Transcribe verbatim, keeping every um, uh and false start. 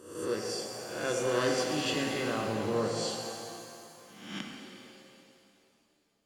as the Lightspeed champion out of the Horse.